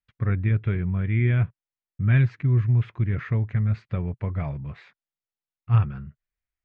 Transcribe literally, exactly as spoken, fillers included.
Pradėtoji Marija, melski už mus, kurie šaukiamės tavo pagalbos. Amen.